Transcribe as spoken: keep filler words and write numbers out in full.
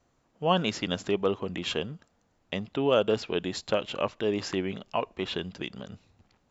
One is in a stable condition, and two others were discharged after receiving outpatient treatment.